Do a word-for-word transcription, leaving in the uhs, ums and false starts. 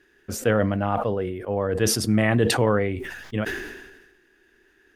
they're a monopoly, or this is mandatory, you know,